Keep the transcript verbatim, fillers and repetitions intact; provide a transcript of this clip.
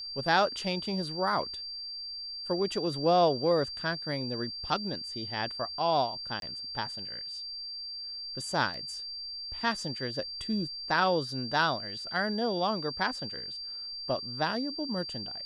without changing his route, for which it was well worth conquering the repugnance he had for all kinds of passengers. Besides, passengers at two thousand dollars are no longer passengers, but valuable merchandise.